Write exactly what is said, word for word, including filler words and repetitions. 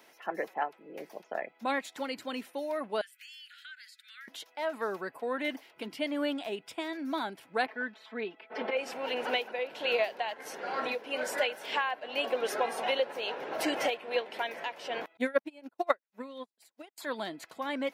hundred thousand years or so. March twenty twenty-four was the hottest March ever recorded, continuing a ten-month record streak. Today's rulings make very clear that the European states have a legal responsibility to take real climate action. European Court rules Switzerland's climate